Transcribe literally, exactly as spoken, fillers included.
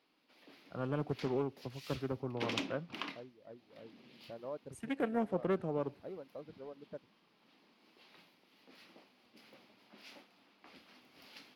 انا اللي انا كنت بقوله كنت افكر في ده كله غلط، فاهم؟ ايوه ايوه ايوه، يعني هو بس دي كان لها فترتها برضه. ايوه انت قصدك اللي هو ان انت